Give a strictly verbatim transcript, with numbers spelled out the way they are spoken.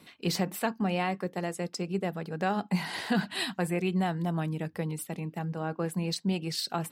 És hát szakmai elkötelezettség ide vagy oda, azért így nem, nem annyira könnyű szerintem dolgozni, és mégis azt